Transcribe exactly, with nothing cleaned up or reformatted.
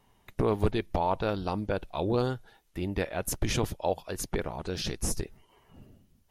Rektor wurde Pater Lambert Auer, den der Erzbischof auch als Berater schätzte.